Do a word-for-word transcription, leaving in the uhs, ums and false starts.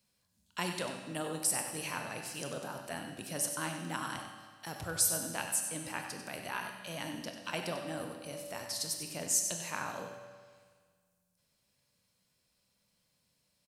I don't know exactly how I feel about them because I'm not a person that's impacted by that. And I don't know if that's just because of how